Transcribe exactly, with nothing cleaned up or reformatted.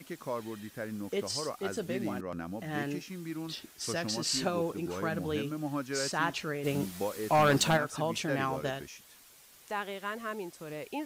که کاربردی ترین نکته ها رو از دل این راهنما بکشیم بیرون تا شما توی گفتگوهای مهم مهاجرتی با اعتماد به نفس بیشتری وارد بشید. دقیقاً همینطوره. این